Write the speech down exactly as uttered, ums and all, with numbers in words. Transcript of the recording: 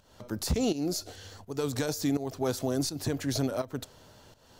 upper teens with those gusty northwest winds and temperatures in the upper